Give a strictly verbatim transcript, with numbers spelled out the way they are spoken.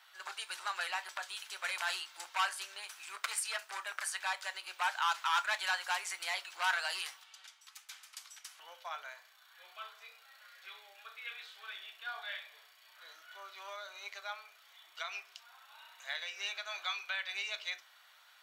सहानुभूति विधवा महिला के पति के बड़े भाई गोपाल सिंह ने यूपी सीएम पोर्टल पर शिकायत करने के बाद आ, आगरा जिलाधिकारी से न्याय की गुहार लगाई है। गोपाल है गोपाल सिंह जो उम्मती अभी सो रही है, क्या हो गया इनको? इनको जो एकदम गम है गई है, एकदम गम बैठ गई है खेत